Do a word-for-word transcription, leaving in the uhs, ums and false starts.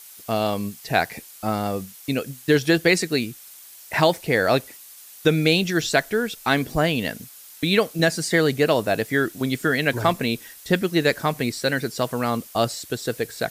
um, tech. Uh, you know, there's just basically healthcare, like the major sectors I'm playing in. But you don't necessarily get all of that. If you're when if you're in a right. company, typically that company centers itself around a specific sector.